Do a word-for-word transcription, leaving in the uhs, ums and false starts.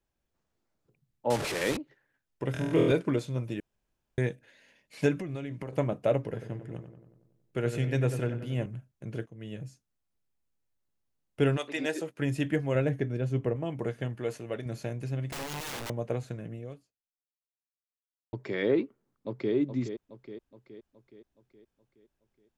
Ok. Por ejemplo, Deadpool es un antihéroe. Deadpool no le importa matar, por ejemplo, pero sí intenta hacer el bien, entre comillas. Pero no tiene esos principios morales que tendría Superman, por ejemplo, de salvar inocentes, en el caso de matar a sus enemigos. Ok, ok, dis-